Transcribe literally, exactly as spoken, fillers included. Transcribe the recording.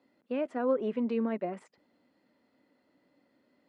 Yet I will even do my best.